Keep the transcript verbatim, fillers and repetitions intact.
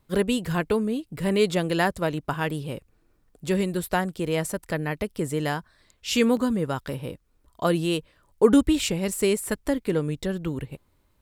غربی گھاٹوں میں گھنے جنگلات والی پہاڑی ہے جو ہندوستان کی ریاست کرناٹک کے ضلع شیموگہ میں واقع ہے اور یہ اڈوپی شہر سے ستر کلومیٹر دور ہے۔